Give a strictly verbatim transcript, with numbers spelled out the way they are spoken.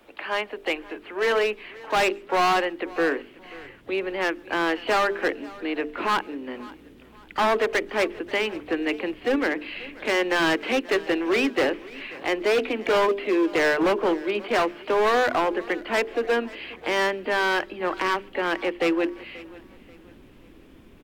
the kinds of things. It's really quite broad and diverse. We even have uh, shower curtains made of cotton and all different types of things, and the consumer can uh, take this and read this, and they can go to their local retail store, all different types of them, and uh, you know, ask uh, if they would